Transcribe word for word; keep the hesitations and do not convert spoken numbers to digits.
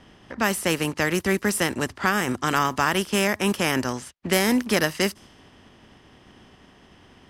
by saving thirty-three percent with Prime on all body care and candles. Then get a fifty